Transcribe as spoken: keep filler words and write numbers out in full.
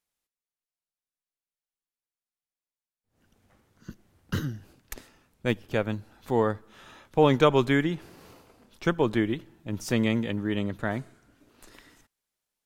Thank you, Kevin, for pulling double duty, triple duty, and singing and reading and praying.